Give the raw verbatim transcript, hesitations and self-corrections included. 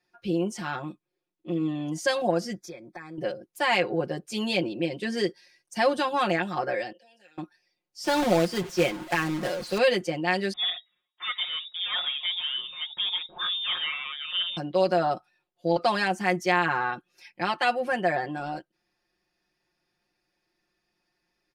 平常嗯生活是简单的，在我的经验里面，就是财务状况良好的人通常生活是简单的。所谓的简单就是很多的活动要参加啊，然后大部分的人呢